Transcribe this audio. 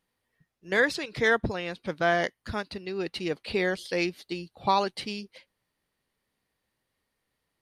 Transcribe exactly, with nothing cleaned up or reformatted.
Nursing care plans provide continuity of care, safety, quality